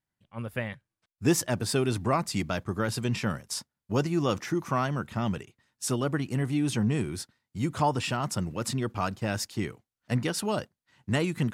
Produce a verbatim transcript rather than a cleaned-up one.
on The Fan. This episode is brought to you by Progressive Insurance. Whether you love true crime or comedy, celebrity interviews or news, you call the shots on what's in your podcast queue. And guess what? Now you can